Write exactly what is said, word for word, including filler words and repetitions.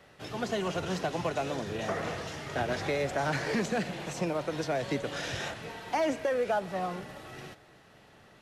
¿Cómo estáis vosotros? Se está comportando muy bien. La verdad es que está, está siendo bastante suavecito. Este es mi campeón.